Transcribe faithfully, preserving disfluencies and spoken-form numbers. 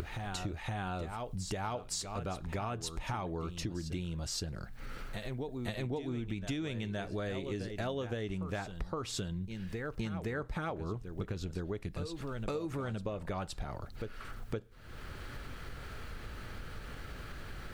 have to have doubts, doubts about God's, about God's power to redeem a sinner. And, and what we would and be what we would be doing in that way is elevating that person in their power, in their power because, of because of their wickedness over and above, over and above God's power. But but